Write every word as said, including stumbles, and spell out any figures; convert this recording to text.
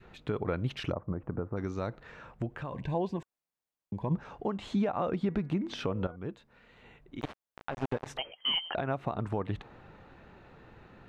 oder nicht schlafen möchte, besser gesagt, wo tausende kommen. Und hier, hier beginnt es schon damit. Also da ist einer verantwortlich.